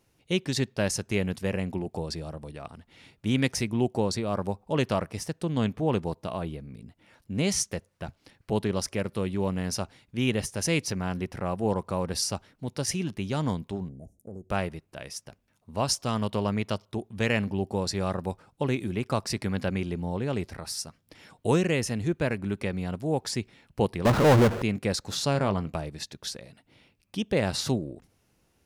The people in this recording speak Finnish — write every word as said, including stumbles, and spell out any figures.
Ei kysyttäessä tiennyt veren glukoosiarvojaan. Viimeksi glukoosiarvo oli tarkistettu noin puoli vuotta aiemmin. Nestettä potilas kertoi juoneensa viidestä seitsemään litraa vuorokaudessa, mutta silti janon tunne oli päivittäistä. Vastaanotolla mitattu veren glukoosiarvo oli yli kaksikymmentä millimoolia litrassa. Oireisen hyperglykemian vuoksi potilas ohjattiin keskussairaalan päivystykseen. Kipeä suu